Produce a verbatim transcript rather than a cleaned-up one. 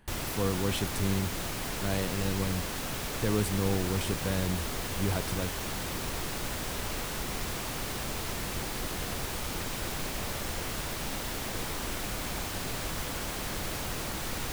for a worship team, right? And then when there was no worship band, you had to like